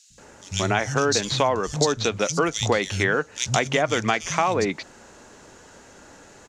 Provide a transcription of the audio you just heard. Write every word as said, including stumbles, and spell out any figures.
When I heard and saw reports of the earthquake here, I gathered my colleagues